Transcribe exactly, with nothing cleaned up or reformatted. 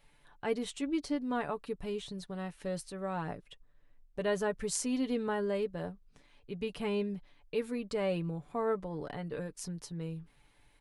I distributed my occupations when I first arrived, but as I proceeded in my labour, it became every day more horrible and irksome to me.